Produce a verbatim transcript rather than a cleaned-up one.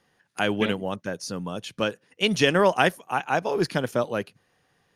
I wouldn't yeah. want that so much. But in general, I've, I, I've always kind of felt like